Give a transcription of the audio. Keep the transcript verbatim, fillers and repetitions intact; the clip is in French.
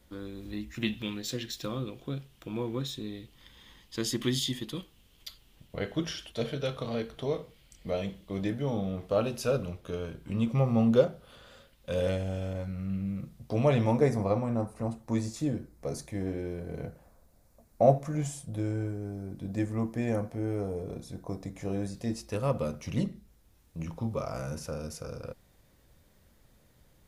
euh, véhiculer de bons messages, et cetera. Donc ouais, pour moi, ouais, c'est, c'est assez positif. Et toi? Ouais, écoute, je suis tout à fait d'accord avec toi. Bah, au début, on parlait de ça, donc euh, uniquement manga. Euh, pour moi, les mangas, ils ont vraiment une influence positive parce que, en plus de, de développer un peu euh, ce côté curiosité, et cetera, bah, tu lis. Du coup, bah, ça, ça,